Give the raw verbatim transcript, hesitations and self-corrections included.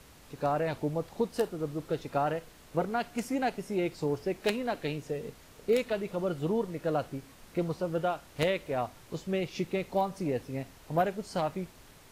शिकार है, हुकूमत खुद से तजब्जुब का शिकार है, वरना किसी ना किसी एक सोर्स से कहीं ना कहीं से एक आधी खबर ज़रूर निकल आती कि मुसव्वदा है क्या, उसमें शिकें कौन सी ऐसी हैं। हमारे कुछ सहाफ़ी